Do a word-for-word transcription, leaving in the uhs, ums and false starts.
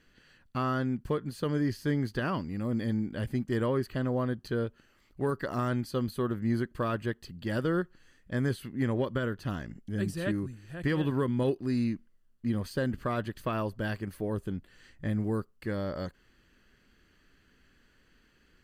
on putting some of these things down, you know, and, and I think they'd always kind of wanted to work on some sort of music project together. And this, you know, what better time than exactly. to Heck be able yeah. to remotely, you know, send project files back and forth and, and work, uh,